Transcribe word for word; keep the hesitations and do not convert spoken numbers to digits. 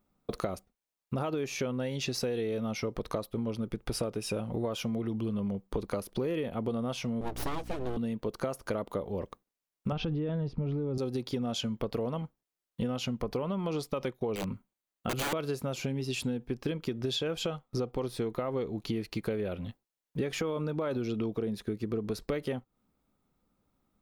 подкаст. Нагадую, що на інші серії нашого подкасту можна підписатися у вашому улюбленому подкаст-плеєрі або на нашому вебсайті no name podcast крапка орг. Наша діяльність можлива завдяки нашим патронам, і нашим патроном може стати кожен. Адже вартість нашої місячної підтримки дешевша за порцію кави у київській кав'ярні. Якщо вам не байдуже до української кібербезпеки,